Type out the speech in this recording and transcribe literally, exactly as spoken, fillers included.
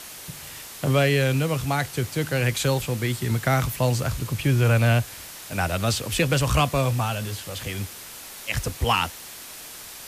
Hebben wij een nummer gemaakt, Tuk Tukker. Heb ik zelf zo'n beetje in elkaar geflanst achter de computer. En, uh, en nou, dat was op zich best wel grappig, maar dat was geen echte plaat.